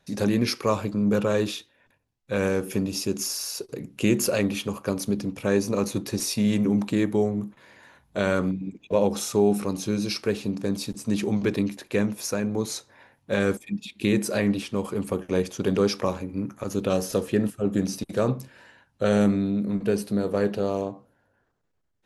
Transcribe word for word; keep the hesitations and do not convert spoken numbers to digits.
italienischsprachigen Bereich äh, finde ich jetzt, geht es eigentlich noch ganz mit den Preisen, also Tessin, Umgebung, ähm, aber auch so französisch sprechend, wenn es jetzt nicht unbedingt Genf sein muss, äh, finde ich, geht es eigentlich noch im Vergleich zu den deutschsprachigen. Also da ist es auf jeden Fall günstiger. Ähm, und desto mehr weiter